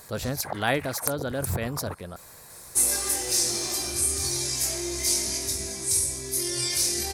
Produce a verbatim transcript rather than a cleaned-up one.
तशेंच लायट आसता जाल्यार फॅन सारके ना.